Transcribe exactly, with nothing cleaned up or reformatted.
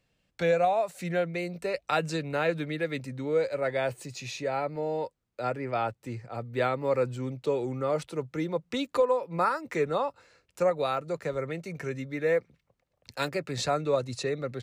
Però finalmente a gennaio duemilaventidue, ragazzi, ci siamo arrivati, abbiamo raggiunto un nostro primo piccolo ma anche no traguardo, che è veramente incredibile, anche pensando a dicembre,